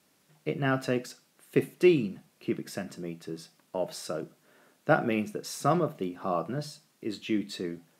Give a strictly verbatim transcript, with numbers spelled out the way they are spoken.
it now takes fifteen cubic centimetres of soap. That means that some of the hardness is due to